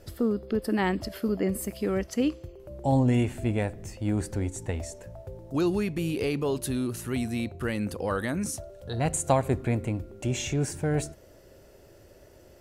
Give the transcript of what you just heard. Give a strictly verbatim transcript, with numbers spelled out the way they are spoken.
food put an end to food insecurity? Only if we get used to its taste. Will we be able to three D print organs? Let's start with printing tissues first.